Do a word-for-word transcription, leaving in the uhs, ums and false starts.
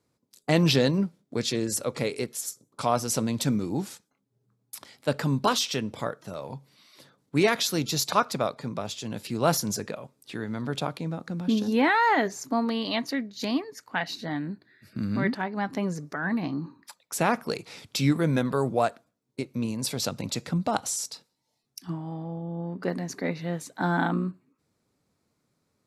engine, which is, okay, it causes something to move. The combustion part, though, we actually just talked about combustion a few lessons ago. Do you remember talking about combustion? Yes, when we answered Jane's question, mm-hmm. we were talking about things burning. Exactly. Do you remember what it means for something to combust? Oh, goodness gracious. Um,